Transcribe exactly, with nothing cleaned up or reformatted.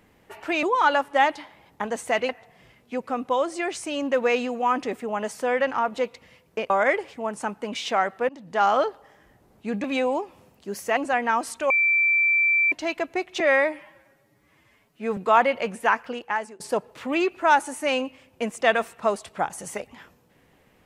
Preview all of that and the setting. You compose your scene the way you want to. If you want a certain object blurred, you want something sharpened, dull, you do view, your settings are now stored. You take a picture, you've got it exactly as you. So pre-processing instead of post-processing.